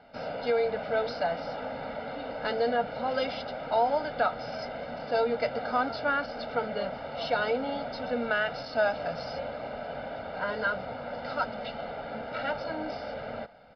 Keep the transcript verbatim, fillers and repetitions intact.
during the process. And then I've polished all the dots, so you get the contrast from the shiny to the matte surface. And I've cut patterns